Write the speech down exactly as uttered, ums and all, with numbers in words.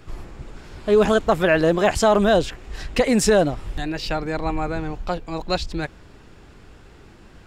اي واحد غيطفل عليه ما غيحترمهاش كانسانه. يعني الشهر ديال رمضان ما تقدرش تماك